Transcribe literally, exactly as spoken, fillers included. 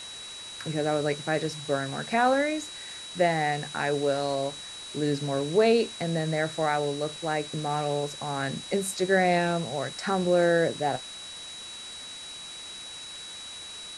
because I was like, if I just burn more calories, then I will lose more weight, and then therefore I will look like the models on Instagram or Tumblr that